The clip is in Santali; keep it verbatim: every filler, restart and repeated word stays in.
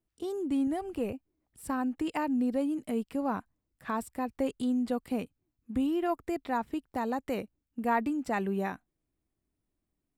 ᱤᱧ ᱫᱤᱱᱟᱹᱢ ᱜᱮ ᱥᱟᱱᱛᱤ ᱟᱨ ᱱᱤᱨᱟᱹᱭᱤᱧ ᱟᱹᱭᱠᱟᱹᱣᱟ, ᱠᱷᱟᱥ ᱠᱟᱨᱛᱮ ᱤᱧ ᱡᱚᱠᱷᱮᱡ ᱵᱷᱤᱲ ᱚᱠᱛᱮ ᱴᱨᱟᱯᱷᱤᱠ ᱛᱟᱞᱟᱛᱮ ᱜᱟᱹᱰᱤᱧ ᱪᱟᱹᱞᱩᱭᱟ ᱾